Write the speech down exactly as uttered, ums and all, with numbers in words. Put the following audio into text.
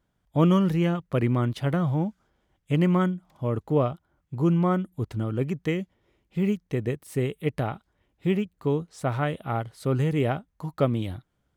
ᱚᱱᱚᱞ ᱨᱮᱭᱟᱜ ᱯᱚᱨᱤᱢᱟᱱ ᱪᱷᱟᱰᱟ ᱦᱚᱸ, ᱮᱱᱮᱢᱟᱱ ᱦᱚᱲ ᱠᱚᱣᱟᱜ ᱜᱩᱱᱢᱟᱱ ᱩᱛᱱᱟᱹᱣ ᱞᱟᱹᱜᱤᱫᱛᱮ ᱦᱤᱲᱤᱡ ᱛᱮᱛᱮᱫ ᱥᱮ ᱮᱴᱟᱜ ᱦᱤᱲᱤᱡ ᱠᱚ ᱥᱟᱦᱟᱭ ᱟᱨ ᱥᱚᱞᱦᱮ ᱨᱮᱭᱟᱜ ᱠᱚ ᱠᱟᱹᱢᱤᱭᱟ ᱾